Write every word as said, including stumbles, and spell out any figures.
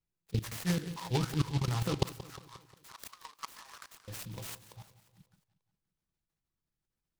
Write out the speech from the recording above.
Тэгэхээр хөрх хүмүүс надад болсон байсан бол